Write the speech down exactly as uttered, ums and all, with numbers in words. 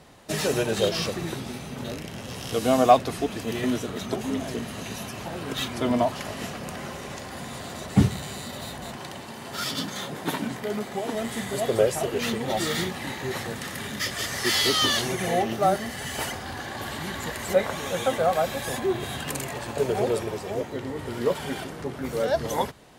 Sicher wird es ausschauen. Ja, wir haben ja lauter Fotos, wir können das alles dokumentieren. Sollen wir nachschauen? Das ist der Meister, der schickt. Die Fotos hochbleiben. Ja, weiter so. Sie können dafür, dass wir das auch.